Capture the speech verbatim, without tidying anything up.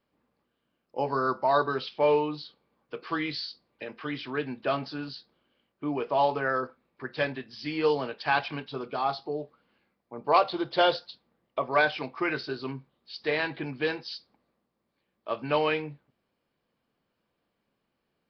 over barbarous foes, the priests and priest-ridden dunces, who with all their pretended zeal and attachment to the gospel, when brought to the test of rational criticism, stand convinced of knowing